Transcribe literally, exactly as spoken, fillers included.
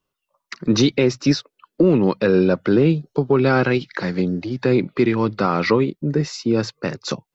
Ĝi estis unu el la plej popularaj kaj venditaj periodaĵoj de sia speco.